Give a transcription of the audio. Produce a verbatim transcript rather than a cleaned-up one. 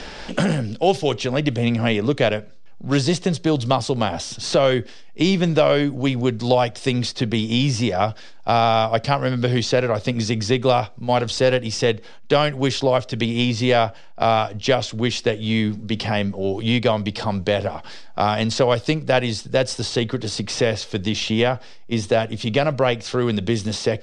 or fortunately, depending on how you look at it, resistance builds muscle mass. So even though we would like things to be easier, uh, I can't remember who said it. I think Zig Ziglar might have said it. He said, don't wish life to be easier, uh, just wish that you became or you go and become better. Uh, and so I think that is that's the secret to success for this year, is that if you're going to break through in the business sector,